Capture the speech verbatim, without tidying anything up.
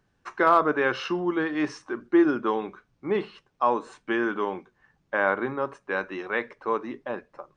Aufgabe der Schule ist Bildung, nicht Ausbildung, erinnert der Direktor die Eltern.